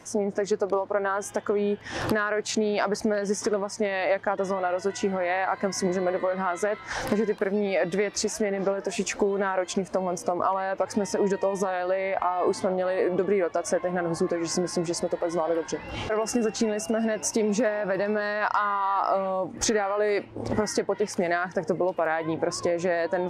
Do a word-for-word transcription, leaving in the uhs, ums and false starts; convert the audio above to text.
Takže to bylo pro nás takový náročný, aby jsme zjistili vlastně, jaká ta zóna rozhodčího je a kam si můžeme dovolit házet. Takže ty první dvě, tři směny byly trošičku náročný v tomhle tom, ale pak jsme se už do toho zajeli a už jsme měli dobrý rotace těch nadhozů, takže si myslím, že jsme to pak zvládli dobře. Vlastně začínali jsme hned s tím, že vedeme a uh, přidávali prostě po těch směnách, tak to bylo parádní, prostě, že ten